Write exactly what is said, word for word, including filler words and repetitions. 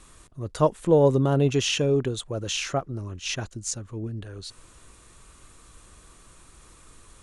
On the top floor, the manager showed us where the shrapnel had shattered several windows.